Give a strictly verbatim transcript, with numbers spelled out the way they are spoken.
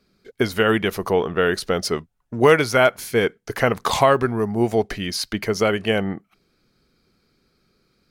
is very difficult and very expensive. Where does that fit, the kind of carbon removal piece? Because that, again,